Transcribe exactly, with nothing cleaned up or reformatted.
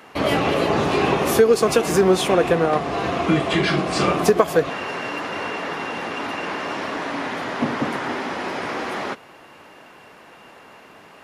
Fais ressentir tes émotions à la caméra. C'est parfait.